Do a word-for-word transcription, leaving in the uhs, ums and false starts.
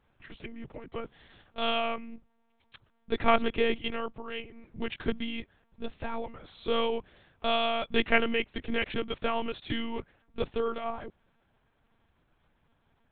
interesting viewpoint. But um, the cosmic egg in our brain, which could be the thalamus. So uh, they kind of make the connection of the thalamus to the third eye.